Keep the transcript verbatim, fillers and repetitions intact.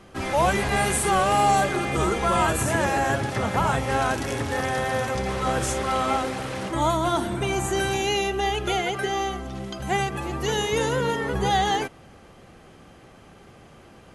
Oy ne zordur bazen hayaline ulaşmak. Ah bizim Ege'de hep düğün